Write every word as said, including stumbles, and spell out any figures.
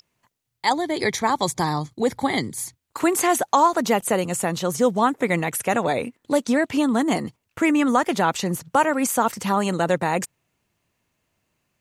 Elevate your travel style with Quince. Quince has all the jet-setting essentials you'll want for your next getaway, like European linen, premium luggage options, buttery soft Italian leather bags.